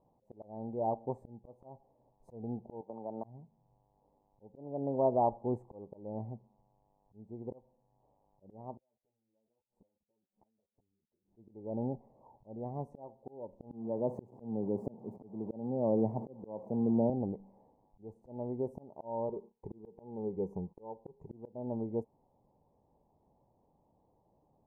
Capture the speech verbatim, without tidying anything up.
से लगाएंगे। आपको सिंपल सा सेटिंग को ओपन करना है। ओपन करने के बाद आपको स्क्रॉल कर लेना है नीचे की तरफ और यहाँ पर क्लिक करेंगे और यहाँ से आपको ऑप्शन मिल जाएगा सिस्टम नेविगेशन, इस पर क्लिक करेंगे और यहाँ पर दो ऑप्शन मिल रहे हैं, जेस्चर नेविगेशन और थ्री बटन नेविगेशन। तो आपको थ्री बटन नेविगेशन